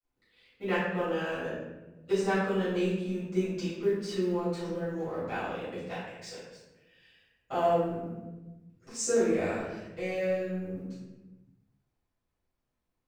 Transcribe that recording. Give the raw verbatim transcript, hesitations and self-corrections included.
You're not gonna it's not gonna make you dig deeper to want to learn more about it, if that makes sense. Um, so yeah, and